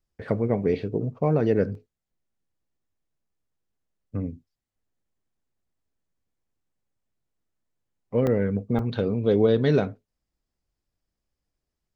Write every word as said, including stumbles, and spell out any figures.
Không có công việc thì cũng khó lo gia đình. Ừ. Ủa rồi một năm Thượng về quê mấy lần?